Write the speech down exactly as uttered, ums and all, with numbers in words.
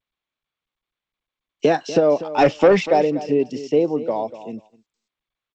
Yeah, so I first got into disabled golf in